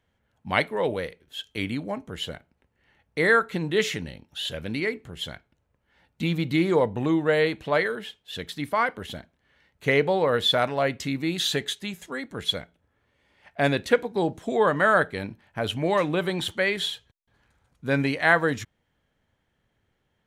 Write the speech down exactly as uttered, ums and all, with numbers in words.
Microwaves, eighty-one percent. Air conditioning, seventy-eight percent. D V D or Blu-ray players, sixty-five percent. Cable or satellite T V, sixty-three percent. And the typical poor American has more living space than the average